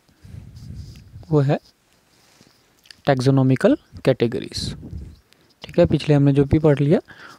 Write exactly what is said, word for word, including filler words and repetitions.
वो है taxonomical categories. ठीक है, पिछले हमने जो भी पढ़ लिया